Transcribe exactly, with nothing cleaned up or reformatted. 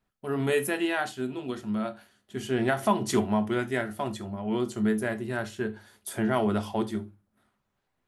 我准备在地下室弄个什么，就是人家放酒嘛，不是在地下室放酒嘛，我又准备在地下室存上我的好酒。